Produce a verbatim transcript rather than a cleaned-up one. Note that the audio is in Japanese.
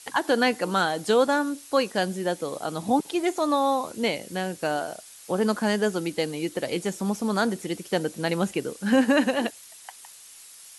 あとなんかまあ冗談っぽい感じだと、あの本気でそのね、なんか俺の金だぞみたいなの言ったら、え、じゃあそもそもなんで連れてきたんだってなりますけど。